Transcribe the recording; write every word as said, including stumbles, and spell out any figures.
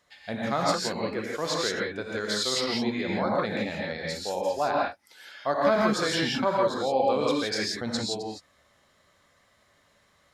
and consequently get frustrated that their social media marketing campaigns fall flat. Our conversation covers all those basic principles